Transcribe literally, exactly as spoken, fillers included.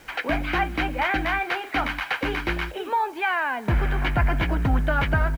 وتحقق امانيكم. مونديال